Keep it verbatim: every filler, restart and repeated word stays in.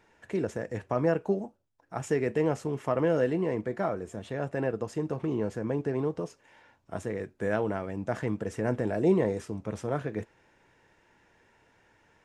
Tranquilo, o sea, spamear Q hace que tengas un farmeo de línea impecable. O sea, llegas a tener doscientos minions en veinte minutos, hace que te da una ventaja impresionante en la línea y es un personaje que